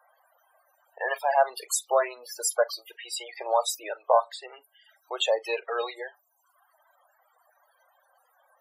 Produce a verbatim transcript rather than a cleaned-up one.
And if I haven't explained the specs of the P C, you can watch the unboxing, which I did earlier.